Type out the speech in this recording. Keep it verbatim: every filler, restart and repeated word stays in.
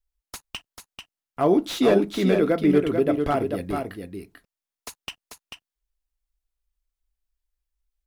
Auchiel kimedo gabiriyo to bedo apar gi adek.